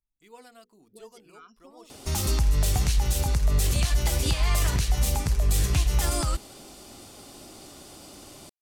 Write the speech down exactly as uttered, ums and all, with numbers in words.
ఇవాళ నాకు ఉద్యోగంలో ప్రమోషన్.